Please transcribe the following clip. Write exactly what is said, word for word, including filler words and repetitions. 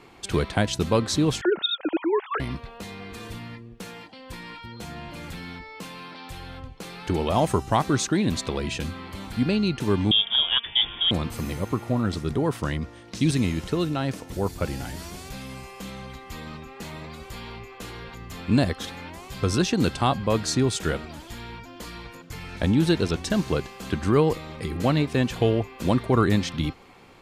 to attach the bug seal string. To allow for proper screen installation, you may need to remove the sealant from the upper corners of the door frame using a utility knife or putty knife. Next, position the top bug seal strip and use it as a template to drill a one eighth inch hole one quarter inch deep